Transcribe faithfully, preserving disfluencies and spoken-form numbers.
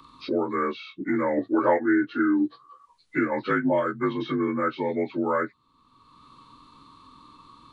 for this, you know, would help me to, you know, take my business into the next level to where I